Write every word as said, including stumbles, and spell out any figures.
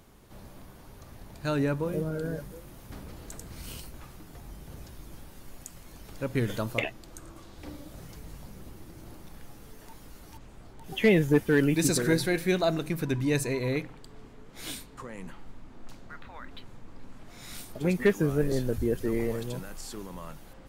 Hell yeah, boy. Right. Get up here, dumb fuck. The train is literally. This is Chris Redfield. I'm looking for the B S A A. Crane. Report. I mean, Chris isn't in the B S A A anymore. That's Suleiman.